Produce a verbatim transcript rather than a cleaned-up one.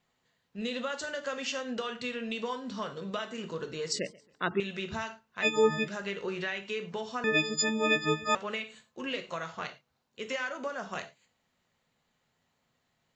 নির্বাচন কমিশন দলটির নিবন্ধন বাতিল করে দিয়েছে। আপিল বিভাগ হাইকোর্ট বিভাগের ওই রায়কে বহাল উল্লেখ করা হয়। এতে আরো বলা হয়,